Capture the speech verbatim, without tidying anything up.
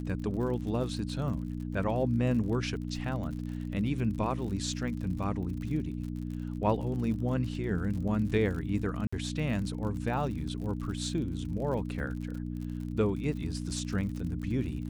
that the world loves its own, that all men worship talent, and even bodily strength and bodily beauty, while only one here and one there either understands or values or pursues moral character, though it is the strength and the beauty